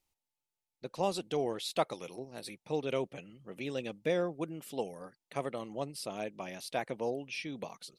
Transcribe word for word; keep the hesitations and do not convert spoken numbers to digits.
The closet door stuck a little as he pulled it open, revealing a bare wooden floor covered on one side by a stack of old shoe boxes.